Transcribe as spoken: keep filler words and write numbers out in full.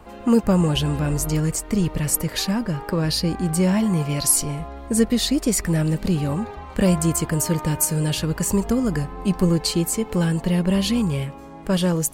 Мы поможем вам сделать три простых шага к вашей идеальной версии. Запишитесь к нам на прием, пройдите консультацию нашего косметолога и получите план преображения. Пожалуйста,